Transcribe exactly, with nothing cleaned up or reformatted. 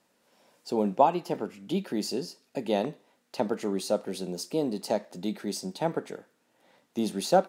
So when body temperature decreases, again, temperature receptors in the skin detect the decrease in temperature. These receptors